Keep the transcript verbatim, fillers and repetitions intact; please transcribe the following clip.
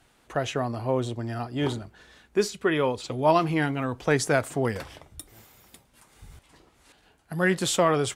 pressure on the hoses when you're not using them. This is pretty old, so while I'm here, I'm going to replace that for you. I'm ready to solder this